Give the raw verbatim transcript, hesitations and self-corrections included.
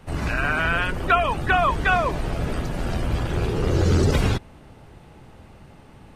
And go, go, go!